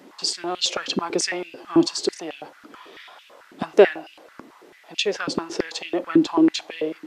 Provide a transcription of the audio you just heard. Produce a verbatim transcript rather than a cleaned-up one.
just an Illustrator magazine Artist of the Year. And then, in two thousand thirteen, it went on to be